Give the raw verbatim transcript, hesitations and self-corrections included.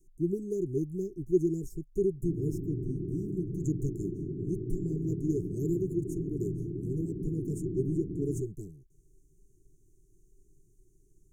কুমিল্লার মেঘনা উপজেলার সত্তরোর্ধ্ব বয়স্ক দুই বীর মুক্তিযোদ্ধাকে মিথ্যা মামলা দিয়ে হয়রানি করছেন বলে গণমাধ্যমের কাছে অভিযোগ করেছেন তারা।